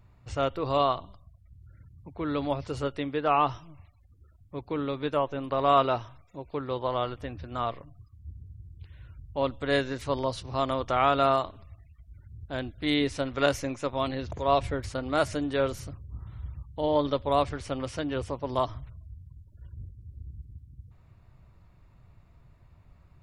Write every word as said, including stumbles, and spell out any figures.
محدثاتها وكل محدثة بدعة وكل بدعة ضلالة وكل ضلالة في النار. All praises for Allah subhanahu wa ta'ala, and peace and blessings upon his prophets and messengers, all the prophets and messengers of Allah.